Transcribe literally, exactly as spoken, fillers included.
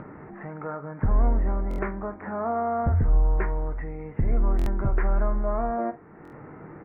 생각은 동전인 것 같아서 뒤지고 생각하란 말